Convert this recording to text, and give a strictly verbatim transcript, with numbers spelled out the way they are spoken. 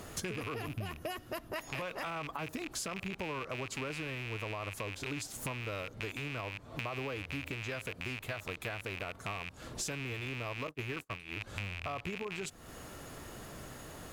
But um, I think some people are, what's resonating with a lot of folks, at least from the, the email, by the way, Deacon Jeff at the catholic cafe dot com. Send me an email. I'd love to hear from you. Uh, people are just